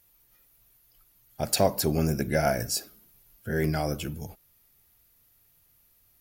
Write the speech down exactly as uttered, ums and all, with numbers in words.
I talked to one of the guides, very knowledgeable.